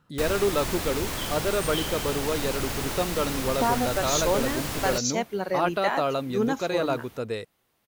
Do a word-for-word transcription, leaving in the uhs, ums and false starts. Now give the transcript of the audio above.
ಎರಡು ಲಘುಗಳು ಅದರ ಬಳಿಕ ಬರುವ ಎರಡು ಧೃತಂಗಳನ್ನು ಒಳಗೊಂಡ ತಾಳಗಳ ಗುಂಪುಗಳನ್ನು ಆಟಾ ತಾಳಂ ಎಂದು ಕರೆಯಲಾಗುತ್ತದೆ.